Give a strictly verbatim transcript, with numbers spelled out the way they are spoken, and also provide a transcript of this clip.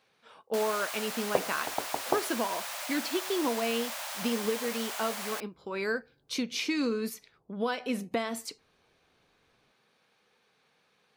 or anything like that. First of all, you're taking away the liberty of your employer to choose what is best